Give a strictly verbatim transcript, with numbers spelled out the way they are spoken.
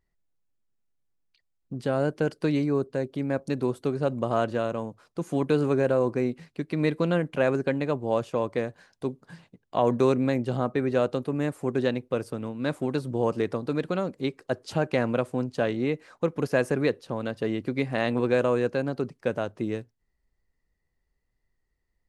ज़्यादातर तो यही होता है कि मैं अपने दोस्तों के साथ बाहर जा रहा हूँ तो फोटोज़ वगैरह हो गई, क्योंकि मेरे को ना ट्रैवल करने का बहुत शौक है। तो आउटडोर में जहाँ पे भी जाता हूँ तो मैं फोटोजेनिक पर्सन हूँ, मैं फोटोज़ बहुत लेता हूँ। तो मेरे को ना एक अच्छा कैमरा फ़ोन चाहिए और प्रोसेसर भी अच्छा होना चाहिए, क्योंकि हैंग वगैरह हो जाता है ना तो दिक्कत आती है।